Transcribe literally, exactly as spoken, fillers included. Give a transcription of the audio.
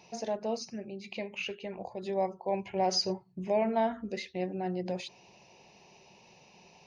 Z radosnym i dzikim krzykiem uchodziła w głąb lasu, wolna, wyśmiewna, niedość.